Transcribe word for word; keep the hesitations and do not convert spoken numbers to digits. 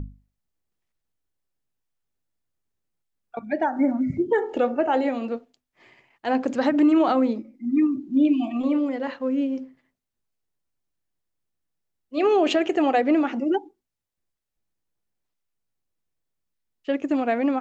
اتربيت عليهم اتربيت عليهم دول. انا كنت بحب نيمو قوي. نيمو نيمو نيمو يا لهوي. نيمو وشركة المرعبين المحدودة. شركة المرعبين